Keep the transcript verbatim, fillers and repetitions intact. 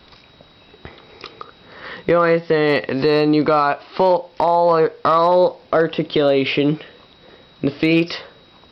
You know what I'm saying? And then you got full all all articulation in the feet.